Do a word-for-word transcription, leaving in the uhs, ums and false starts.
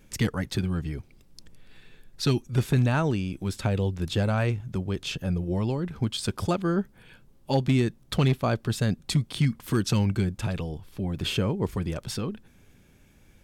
Let's get right to the review. So the finale was titled The Jedi, the Witch, and the Warlord, which is a clever, albeit twenty-five percent too cute for its own good title for the show or for the episode.